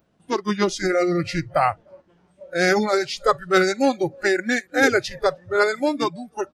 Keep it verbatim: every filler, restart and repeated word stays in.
orgogliosi della loro città. È una delle città più belle del mondo, per me è la città più bella del mondo, dunque